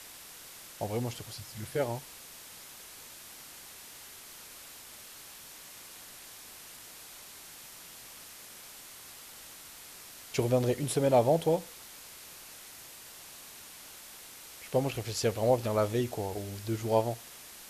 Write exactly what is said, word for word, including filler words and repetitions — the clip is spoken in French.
En vrai, moi, je te conseille de le faire, hein. Tu reviendrais une semaine avant, toi? Je sais pas, moi, je réfléchissais vraiment à venir la veille, quoi, ou deux jours avant.